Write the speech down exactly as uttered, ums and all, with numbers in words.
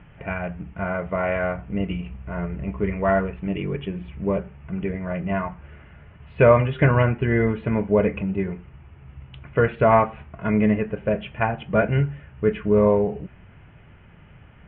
pad uh, via MIDI, um, including wireless MIDI, which is what I'm doing right now. So I'm just going to run through some of what it can do. First off, I'm going to hit the Fetch Patch button, which will